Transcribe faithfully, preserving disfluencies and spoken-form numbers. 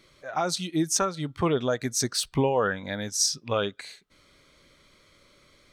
as you, it's as you put it, like it's exploring, and it's like